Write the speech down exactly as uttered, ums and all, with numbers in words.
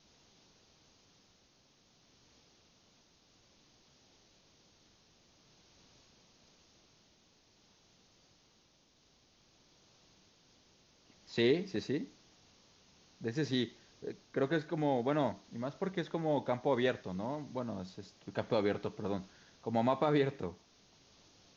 Sí, sí, sí. De ese sí. Eh, Creo que es como, bueno, y más porque es como campo abierto, ¿no? Bueno, es, es campo abierto, perdón. Como mapa abierto.